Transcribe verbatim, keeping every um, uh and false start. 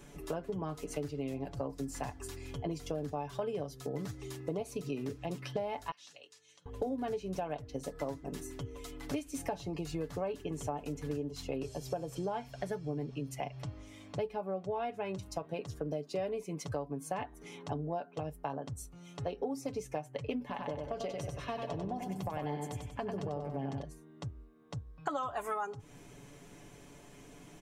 Global Markets Engineering at Goldman Sachs, and is joined by Holly Osborne, Vanessa Yu and Claire Ashley, all Managing Directors at Goldman's. This discussion gives you a great insight into the industry as well as life as a woman in tech. They cover a wide range of topics from their journeys into Goldman Sachs and work-life balance. They also discuss the impact their projects have had on modern finance and the world around us. Hello, everyone.